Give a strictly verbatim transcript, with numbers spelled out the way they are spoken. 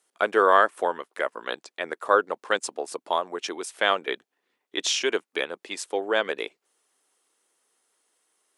Under our form of government and the cardinal principles upon which it was founded, it should have been a peaceful remedy.